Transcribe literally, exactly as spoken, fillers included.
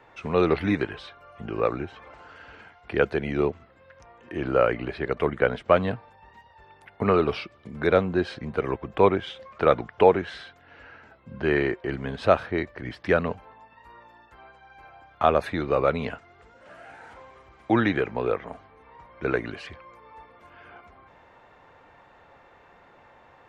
es uno de los líderes indudables que ha tenido la Iglesia Católica en España, uno de los grandes interlocutores, traductores del mensaje cristiano a la ciudadanía, un líder moderno de la Iglesia.